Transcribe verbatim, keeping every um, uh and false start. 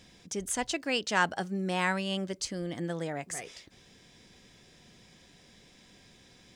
did such a great job of marrying the tune and the lyrics. Right.